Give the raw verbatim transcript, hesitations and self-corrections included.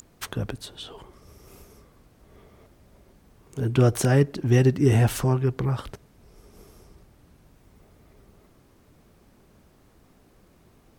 Gabe zu suchen. Wenn ihr dort seid, werdet ihr hervorgebracht.